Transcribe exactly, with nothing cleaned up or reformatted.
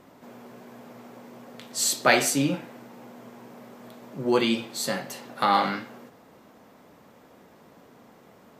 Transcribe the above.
spicy, woody scent. Um,